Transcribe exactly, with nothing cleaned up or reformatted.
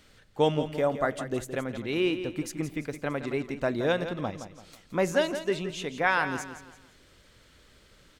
como que é um partido da extrema-direita, o que, que significa a extrema-direita italiana e tudo mais. Mas antes da gente chegar nesse